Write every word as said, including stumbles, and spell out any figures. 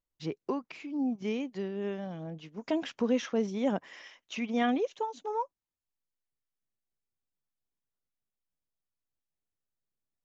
J'ai aucune idée de, du bouquin que je pourrais choisir. Tu lis un livre, toi, en ce moment?